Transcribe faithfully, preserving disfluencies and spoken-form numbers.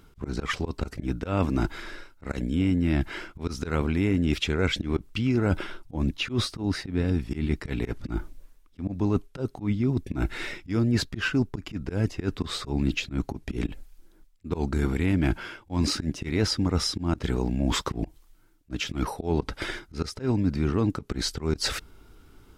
произошло так недавно, ранение, выздоровление вчерашнего пира, он чувствовал себя великолепно. Ему было так уютно, и он не спешил покидать эту солнечную купель. Долгое время он с интересом рассматривал Москву. Ночной холод заставил медвежонка пристроиться в